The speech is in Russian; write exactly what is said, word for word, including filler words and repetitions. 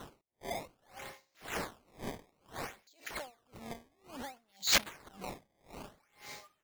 тик ток.